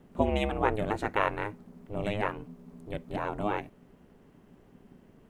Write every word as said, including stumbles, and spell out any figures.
พรุ่งนี้มันวันหยุดราชการนะโรงเรียนหยุดยาวด้วย